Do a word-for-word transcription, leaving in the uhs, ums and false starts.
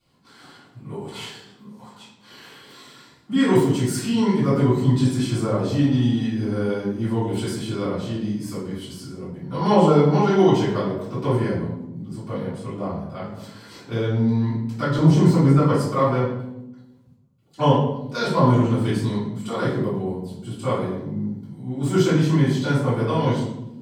Ludź, ludź. Wirus uciekł z Chin i dlatego Chińczycy się zarazili yy, i w ogóle wszyscy się zarazili i sobie wszyscy zrobili. No może, może uciekł, ale kto to wie, no, zupełnie absurdalne, tak? Yy, także musimy sobie zdawać sprawę. O, też mamy różne fake news. Wczoraj chyba było, czy wczoraj. Usłyszeliśmy często wiadomość,